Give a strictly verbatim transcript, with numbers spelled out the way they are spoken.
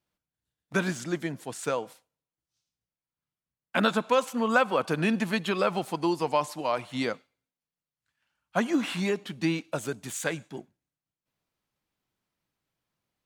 that is living for self. And at a personal level, at an individual level, for those of us who are here, are you here today as a disciple?